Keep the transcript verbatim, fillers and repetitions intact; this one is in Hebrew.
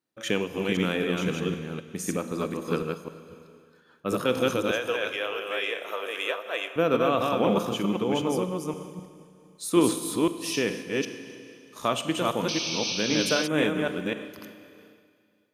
כשהם רחוקים מהעדר שלהם, מסיבה כזאת או אחרת. אז אחרי תחושת העדר מגיעה הרביעייה, והדבר האחרון בחשיבותו הוא המזון. סוס, סוס שיש חש ביטחון ונמצא עם העדר.